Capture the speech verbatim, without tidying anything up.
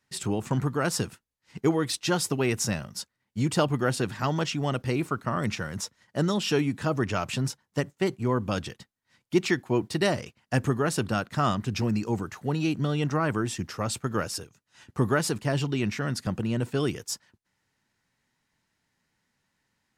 tool from Progressive. It works just the way it sounds. You tell Progressive how much you want to pay for car insurance, and they'll show you coverage options that fit your budget. Get your quote today at Progressive dot com to join the over twenty-eight million drivers who trust Progressive. Progressive Casualty Insurance Company and Affiliates.